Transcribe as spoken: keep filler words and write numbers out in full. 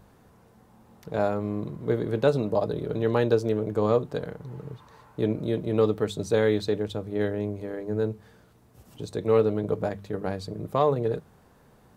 Um, if, if it doesn't bother you, and your mind doesn't even go out there, you, you, you know the person's there, you say to yourself, hearing, hearing, and then just ignore them and go back to your rising and falling in it.